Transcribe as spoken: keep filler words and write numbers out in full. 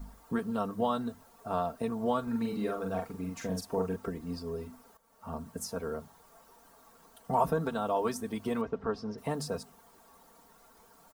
written on one uh, in one medium, and that can be transported pretty easily, um, et cetera. Often, but not always, they begin with a person's ancestry.